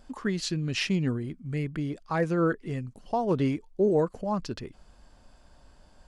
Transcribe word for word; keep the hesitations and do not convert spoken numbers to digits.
increase in machinery may be either in quality or quantity.